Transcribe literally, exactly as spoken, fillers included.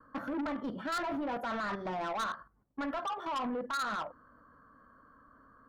คือมันอีกห้านาทีเราจะรันแล้วอ่ะมันก็ต้องพร้อมหรือเปล่า